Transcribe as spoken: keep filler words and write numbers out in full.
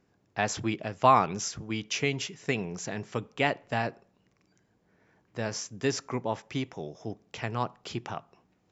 As we advance, we change things and forget that there's this group of people who cannot keep up.